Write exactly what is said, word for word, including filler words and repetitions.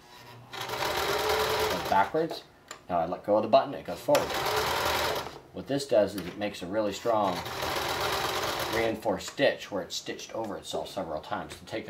Goes backwards. Now I let go of the button, it goes forward. What this does is it makes a really strong reinforced stitch where it's stitched over itself several times to take the